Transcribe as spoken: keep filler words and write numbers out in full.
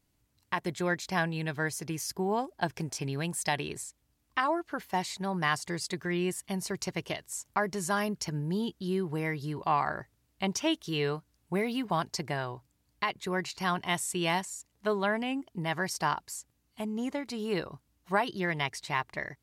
at the Georgetown University School of Continuing Studies. Our professional master's degrees and certificates are designed to meet you where you are and take you where you want to go. At Georgetown S C S, the learning never stops, and neither do you. Write your next chapter